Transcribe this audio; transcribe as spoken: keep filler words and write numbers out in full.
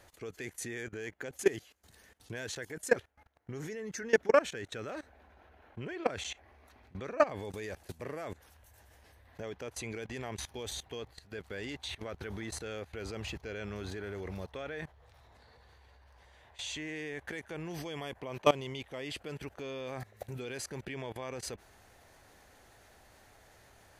protecție de căței. Nu-i așa, cățel? Nu vine niciun iepuraș aici, da? Nu-i lași. Bravo, băiat, bravo! Da, uitați, în grădină am scos tot de pe aici. Va trebui să frezăm și terenul zilele următoare. Și cred că nu voi mai planta nimic aici, pentru că doresc în primăvară să